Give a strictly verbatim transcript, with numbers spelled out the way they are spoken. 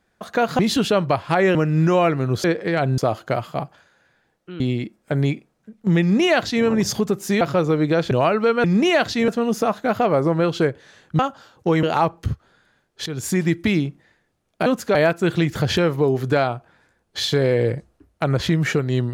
ככה, מישהו שם בהייר מנוע מנוסה, הנסח ככה. כי אני מניח שאם הם ניסחו את הציור ככה, זה בגלל שנועל באמת, מניח שאם הם מנוסח ככה, ואז אומר שמה, או עם אפ של סי די פי, היה צריך להתחשב בעובדה שאנשים שונים